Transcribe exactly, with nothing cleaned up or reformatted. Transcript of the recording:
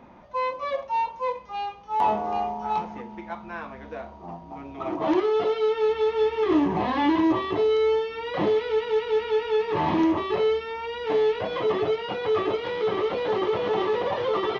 เสียงปิกอัพหน้ามันก็จะนวลๆ